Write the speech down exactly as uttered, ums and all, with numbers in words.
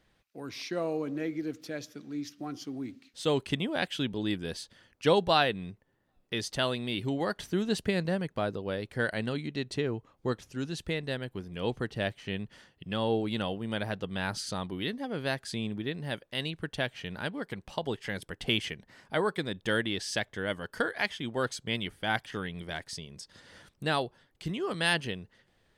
or show a negative test at least once a week. So can you actually believe this? Joe Biden is telling me, who worked through this pandemic, by the way, Kurt, I know you did too, worked through this pandemic with no protection, no, you know, we might have had the masks on, but we didn't have a vaccine, we didn't have any protection. I work in public transportation. I work in the dirtiest sector ever. Kurt actually works manufacturing vaccines. Now, can you imagine